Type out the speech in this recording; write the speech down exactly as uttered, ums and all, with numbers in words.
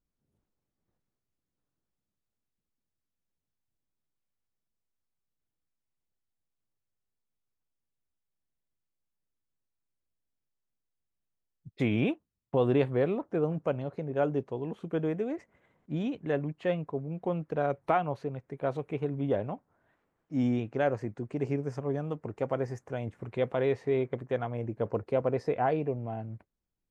Sí, podrías verlos, te da un paneo general de todos los superhéroes y la lucha en común contra Thanos en este caso, que es el villano. Y claro, si tú quieres ir desarrollando por qué aparece Strange, por qué aparece Capitán América, por qué aparece Iron Man,